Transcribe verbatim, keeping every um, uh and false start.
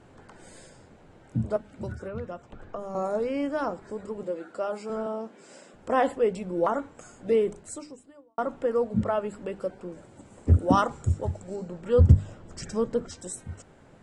Да, по време, да. А, и да, какво друго да ви кажа. Правихме един ларп. Не, всъщност не ларп, едно го правихме като ларп, ако го одобрят. В четвъртък ще